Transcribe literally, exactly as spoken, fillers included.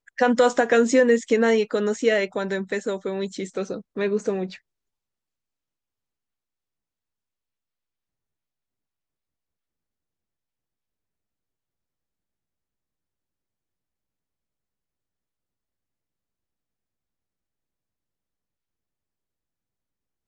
Cantó hasta canciones que nadie conocía de cuando empezó, fue muy chistoso, me gustó mucho.